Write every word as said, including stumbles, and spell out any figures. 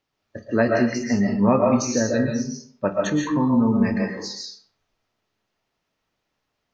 Athletics and Rugby Sevens, but took home no medals.